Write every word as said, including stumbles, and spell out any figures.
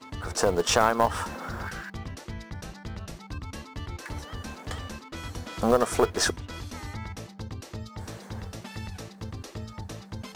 I've turned the chime off. I'm going to flip this